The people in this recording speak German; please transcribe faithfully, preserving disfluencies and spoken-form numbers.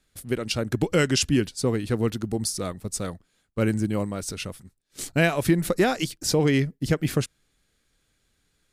wird anscheinend gebu- äh, gespielt. Sorry, ich wollte gebumst sagen, Verzeihung. Bei den Seniorenmeisterschaften. Naja, auf jeden Fall, ja, ich, sorry, ich habe mich verstanden.